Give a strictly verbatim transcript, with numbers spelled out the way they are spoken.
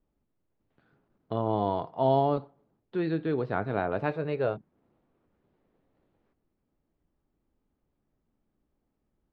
哦哦，对对对，我想起来了，他是那个